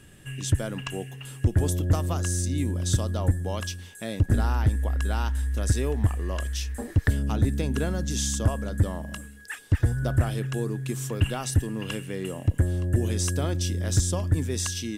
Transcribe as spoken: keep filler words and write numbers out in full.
Espera um pouco, o posto tá vazio, é só dar o bote, é entrar, enquadrar, trazer o malote. Ali tem grana de sobra, dom. Dá pra repor o que foi gasto no Réveillon. O restante é só investir